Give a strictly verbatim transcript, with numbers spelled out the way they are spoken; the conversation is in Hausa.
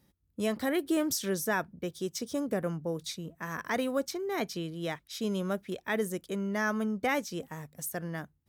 Yankari Game Reserve da ke cikin garin Bauchi a arewacin Najeriya shi ne mafi arziƙin namun daji a ƙasar nan.